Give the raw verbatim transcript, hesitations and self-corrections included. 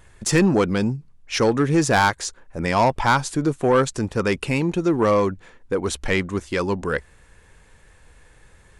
The Tin Woodman shouldered his axe, and they all passed through the forest until they came to the road that was paved with yellow brick.